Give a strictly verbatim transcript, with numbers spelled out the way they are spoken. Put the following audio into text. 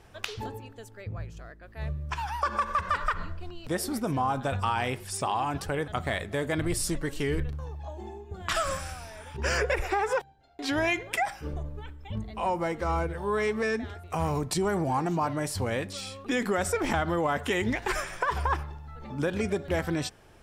Let's eat, let's eat this great white shark, okay? You can eat. This was the mod that I saw on Twitter. Okay, they're gonna be super cute. Oh my god. It has a drink. Oh my god, Raymond. Oh, do I want to mod my Switch? The aggressive hammer whacking. Literally the definition